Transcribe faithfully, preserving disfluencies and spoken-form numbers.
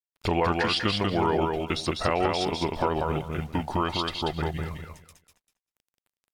The largest in the world is the Palace of the Parliament in Bucharest, Romania.